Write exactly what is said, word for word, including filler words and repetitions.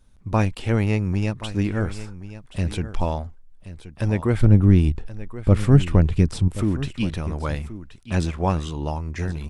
"By carrying me up to the earth," answered Paul. And the Griffin agreed, but first went to get some food to eat on the way, as it was a long journey.